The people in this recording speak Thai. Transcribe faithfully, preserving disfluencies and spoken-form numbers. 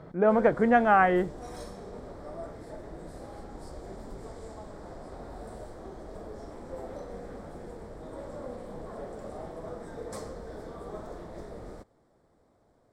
เรื่องมันเกิดขึ้นยังไง